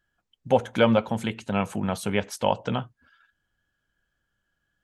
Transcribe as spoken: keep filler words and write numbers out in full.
bortglömda konflikterna i de forna Sovjetstaterna.